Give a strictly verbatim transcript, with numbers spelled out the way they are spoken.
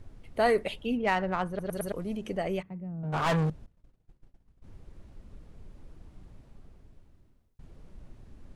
طيب احكي لي عن العذراء، قولي لي كده اي حاجة عنه.